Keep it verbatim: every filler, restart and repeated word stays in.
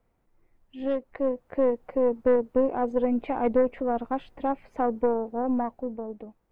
Ж К К К Б Б азырынча айдоочуларга штраф салбоого макул болду.